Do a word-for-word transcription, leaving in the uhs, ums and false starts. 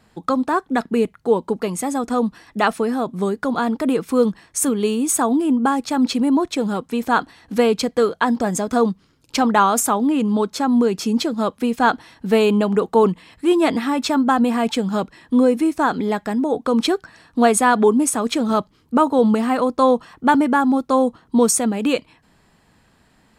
Công tác đặc biệt của Cục Cảnh sát Giao thông đã phối hợp với công an các địa phương xử lý sáu nghìn ba trăm chín mươi mốt trường hợp vi phạm về trật tự an toàn giao thông. Trong đó sáu nghìn một trăm mười chín trường hợp vi phạm về nồng độ cồn, ghi nhận hai trăm ba mươi hai trường hợp người vi phạm là cán bộ công chức. Ngoài ra bốn mươi sáu trường hợp, bao gồm mười hai ô tô, ba mươi ba mô tô, một xe máy điện,